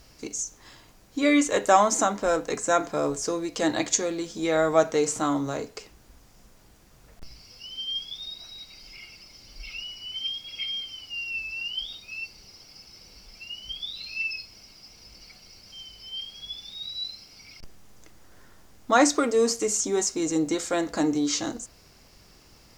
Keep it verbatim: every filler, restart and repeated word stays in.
Yes. Here is a downsampled example so we can actually hear what they sound like. Mice produced these U S Vs in different conditions.